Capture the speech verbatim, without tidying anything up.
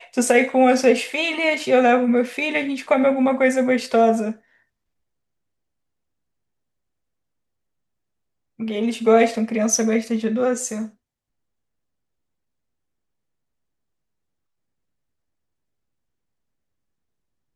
Tu sai com as suas filhas, eu levo meu filho, a gente come alguma coisa gostosa. Porque eles gostam, criança gosta de doce.